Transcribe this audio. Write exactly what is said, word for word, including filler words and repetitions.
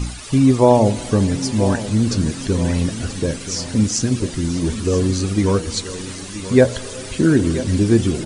He evolved from its more intimate feline effects in sympathy with those of the orchestra, yet purely individual.